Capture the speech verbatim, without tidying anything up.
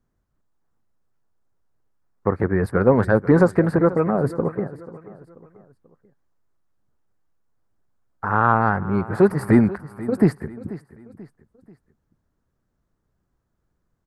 ¿Por qué pides perdón? O sea, ¿piensas que no sirve para nada la psicología? Ah, amigo, eso es distinto. Eso es distinto.